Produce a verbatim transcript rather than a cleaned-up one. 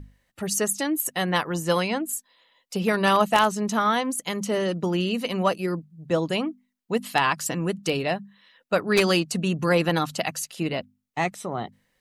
persistence and that resilience to hear no a thousand times and to believe in what you're building with facts and with data, but really to be brave enough to execute it. Excellent.